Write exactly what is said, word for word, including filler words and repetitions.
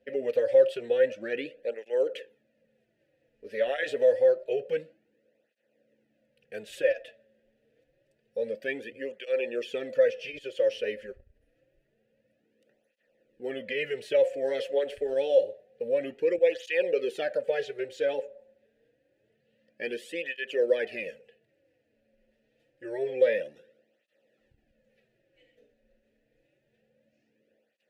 able with our hearts and minds ready and alert, with the eyes of our heart open and set on the things that you've done in your Son, Christ Jesus, our Savior. The one who gave himself for us once for all, the one who put away sin by the sacrifice of himself and is seated at your right hand, your own Lamb.